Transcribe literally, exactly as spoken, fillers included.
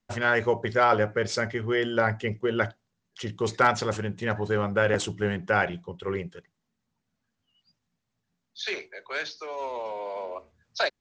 finale di Coppa Italia, ha perso anche quella, anche in quella circostanza la Fiorentina poteva andare ai supplementari contro l'Inter. Sì, questo, sai,